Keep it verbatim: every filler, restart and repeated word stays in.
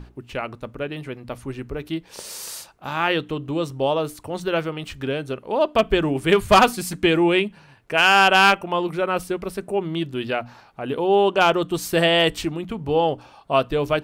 O Thiago tá por ali, a gente vai tentar fugir por aqui. Ah, eu tô duas bolas consideravelmente grandes. Opa, peru, veio fácil esse peru, hein? Caraca, o maluco já nasceu pra ser comido já. Ali, ô, garoto sete, muito bom. Ó, Theo vai